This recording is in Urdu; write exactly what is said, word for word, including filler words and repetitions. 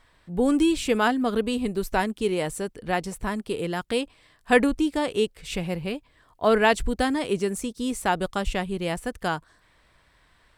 بوندی شمال مغربی ہندوستان کی ریاست راجستھان کے علاقے ہڈوتی کا ایک شہر ہے اور راجپوتانہ ایجنسی کی سابقہ شاہی ریاست کا